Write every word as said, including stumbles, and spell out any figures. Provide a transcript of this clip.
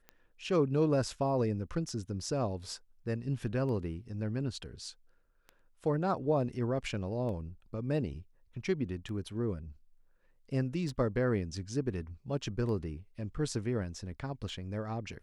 showed no less folly in the princes themselves than infidelity in their ministers. For not one eruption alone, but many, contributed to its ruin, and these barbarians exhibited much ability and perseverance in accomplishing their object.